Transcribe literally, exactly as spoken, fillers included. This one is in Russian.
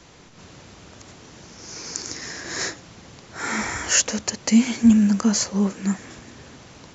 что то ты немногословно